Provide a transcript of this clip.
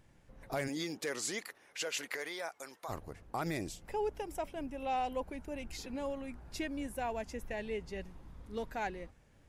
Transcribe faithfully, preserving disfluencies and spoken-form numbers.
Interzic șașlicăria în parcuri. Amenzi. Căutăm să aflăm de la locuitorii Chișinăului ce miză au aceste alegeri locale.